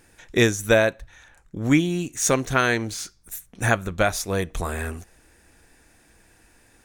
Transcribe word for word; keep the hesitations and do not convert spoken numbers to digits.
is that we sometimes have the best laid plan.